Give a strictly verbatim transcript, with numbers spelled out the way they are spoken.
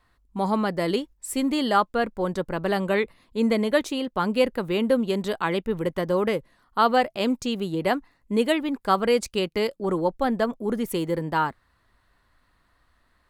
மொஹம்மத் அலி, சிந்தி லாப்பர் போன்ற பிரபலங்கள் இந்த நிகழ்ச்சியில் பங்கேற்க வேண்டும் என்று அழைப்பு விடுத்ததோடு, அவர் எம்.டி.வி.யிடம் நிகழ்வின் கவரேஜ் கேட்டு ஒரு ஒப்பந்தம் உறுதி செய்திருந்தார்.